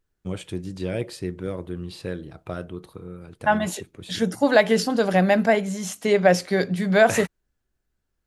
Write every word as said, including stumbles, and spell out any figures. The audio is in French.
Moi, je te dis direct, c'est beurre, demi-sel. Il n'y a pas d'autre euh, Non, mais c'est- alternative je possible. trouve la question devrait même pas exister parce que du beurre, c'est